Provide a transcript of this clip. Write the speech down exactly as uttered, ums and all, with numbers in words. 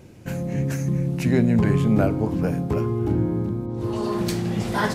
지교님 대신 날 복사했다.